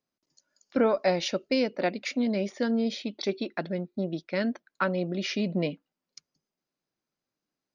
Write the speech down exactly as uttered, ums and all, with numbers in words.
Pro e-shopy je tradičně nejsilnější třetí adventní víkend a nejbližší dny.